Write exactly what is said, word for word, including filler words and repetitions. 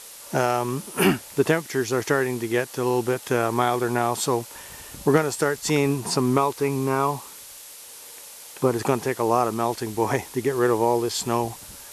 Um, the temperatures are starting to get a little bit uh, milder now, so we're going to start seeing some melting now. But it's going to take a lot of melting, boy, to get rid of all this snow.